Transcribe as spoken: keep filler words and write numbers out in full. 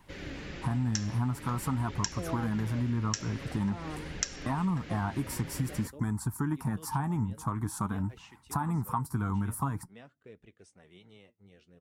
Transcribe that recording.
Han, øh, han har skrevet sådan her på, på Twitter, jeg læser lige lidt op, øh, Christiane. Ærnet er ikke sexistisk, men selvfølgelig kan tegningen tolkes sådan. Tegningen fremstiller jo Mette Frederiksen